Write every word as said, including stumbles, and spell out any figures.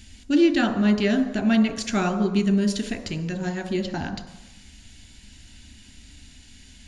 Will you doubt, my dear, that my next trial will be the most affecting that I have yet had?